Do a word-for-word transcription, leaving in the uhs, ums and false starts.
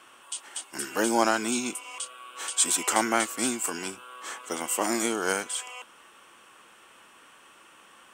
and bring what I need. She should come back fiend for me, cause I'm finally rich.